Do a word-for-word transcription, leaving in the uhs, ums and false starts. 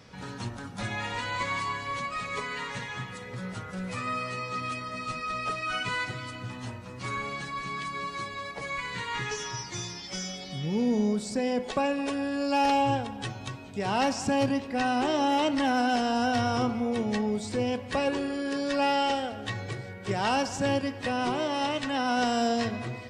मुँह से पल्ला क्या सरकाना, मुँह से पल्ला क्या सरकाना,